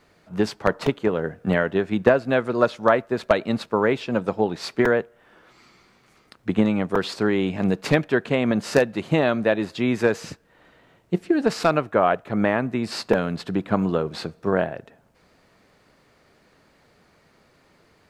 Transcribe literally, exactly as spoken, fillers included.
this particular narrative. He does nevertheless write this by inspiration of the Holy Spirit. Beginning in verse three, and the tempter came and said to him, that is Jesus, if you're the Son of God, command these stones to become loaves of bread.